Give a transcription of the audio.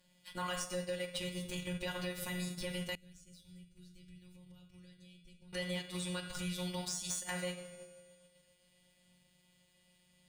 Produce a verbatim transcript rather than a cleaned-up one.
Dans le reste de l'actualité, le père de famille qui avait agressé son épouse début novembre à Boulogne a été condamné à douze mois de prison, dont six avec